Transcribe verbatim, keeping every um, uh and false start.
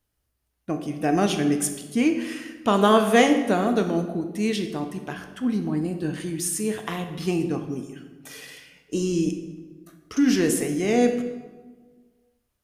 Donc évidemment, je vais m'expliquer. Pendant vingt ans, de mon côté, j'ai tenté par tous les moyens de réussir à bien dormir. Et plus j'essayais,